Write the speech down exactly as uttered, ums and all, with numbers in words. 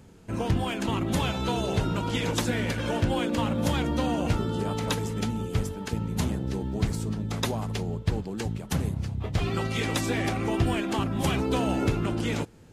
Como el mar muerto, no quiero ser como el mar muerto. Fluye a través de mí este entendimiento, por eso nunca guardo todo lo que aprendo. No quiero ser como el mar muerto, no quiero